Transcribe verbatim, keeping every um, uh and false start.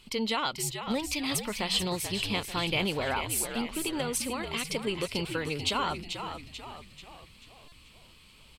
LinkedIn Jobs. LinkedIn has professionals you can't find anywhere else, including those who aren't actively looking for a new job,